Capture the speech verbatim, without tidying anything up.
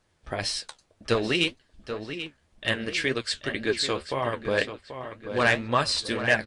press delete, delete, and the tree looks pretty good so far, but what I must do next